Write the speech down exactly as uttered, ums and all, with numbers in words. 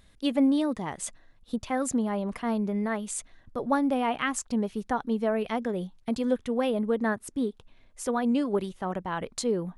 Even Neil does. He tells me I am kind and nice, but one day I asked him if he thought me very ugly, and he looked away and would not speak, so I knew what he thought about it too.